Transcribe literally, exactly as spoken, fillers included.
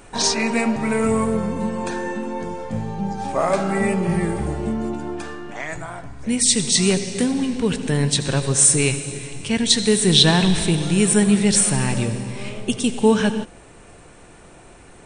See them blue for me and you. And I... Neste dia tão importante para você, quero te desejar um feliz aniversário e que corra